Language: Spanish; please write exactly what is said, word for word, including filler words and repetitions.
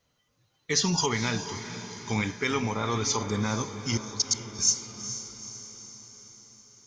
Es un joven alto, con el pelo morado desordenado y ojos azules.